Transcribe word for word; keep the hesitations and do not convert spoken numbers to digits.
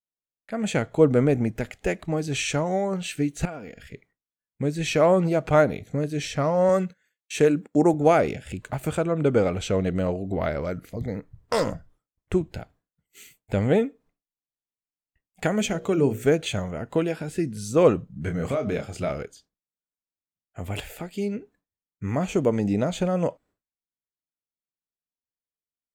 כמה שהכל באמת מתקתק כמו איזה שעון שוויצרי, אחי. כמו איזה שעון יפני, כמו איזה שעון של אורוגוואי, אחי. אף אחד לא מדבר על השעונים מאורוגוואי, אבל פאקינג, אה, טוטה. אתה מבין? כמה שהכל עובד שם, והכל יחסית זול, במיוחד ביחס לארץ. אבל פאקינג, משהו במדינה שלנו